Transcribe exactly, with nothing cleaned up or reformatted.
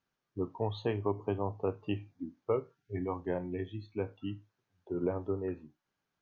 Le Conseil représentatif du peuple est l'organe législatif de l'Indonésie.